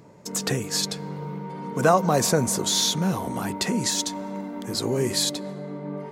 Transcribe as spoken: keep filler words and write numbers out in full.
to taste. Without my sense of smell, my taste is a waste.